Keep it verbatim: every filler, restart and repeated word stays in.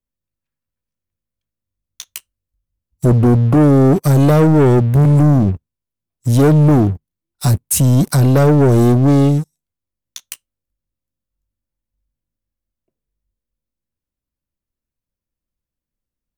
Òdòdó aláwọ̀ búlúù, yẹ́lò àti aláwọ̀ ewé.